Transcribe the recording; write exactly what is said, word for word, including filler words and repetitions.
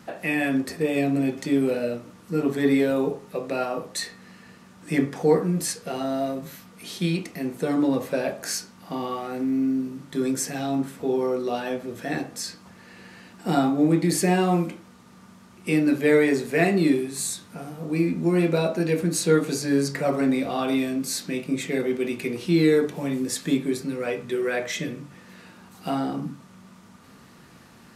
And today I'm going to do a little video about the importance of heat and thermal effects on doing sound for live events. Um, when we do sound in the various venues, uh, we worry about the different surfaces covering the audience, making sure everybody can hear, pointing the speakers in the right direction. Um,